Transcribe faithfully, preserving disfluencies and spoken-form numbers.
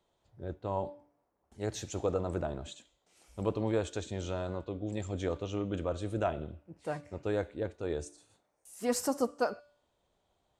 to jak to się przekłada na wydajność? No bo to mówiłaś wcześniej, że no to głównie chodzi o to, żeby być bardziej wydajnym. Tak. No to jak, jak to jest? Wiesz co, to, to